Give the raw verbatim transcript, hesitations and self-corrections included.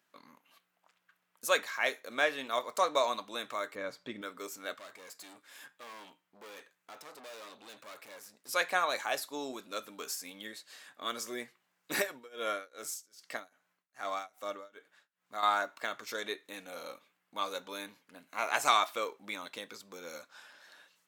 Um, it's like high. Imagine I talked about it on the Blend podcast. Speaking of, goes to that podcast too. Um, but I talked about it on the Blend podcast. It's like kind of like high school with nothing but seniors, honestly. but uh, that's, that's kind of how I thought about it. How I kind of portrayed it in uh when I was at Blend. And I, that's how I felt being on campus. But uh,